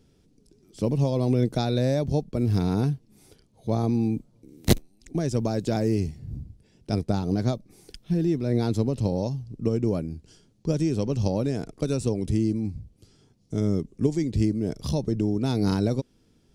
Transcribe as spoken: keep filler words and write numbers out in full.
สปท.ดำเนินการแล้วพบปัญหาความไม่สบายใจต่างๆนะครับให้รีบรายงานสปท.โดยด่วนเพื่อที่สปท.เนี่ยก็จะส่งทีมเอ่อลูฟวิ่งทีมเนี่ยเข้าไปดูหน้างานแล้วก็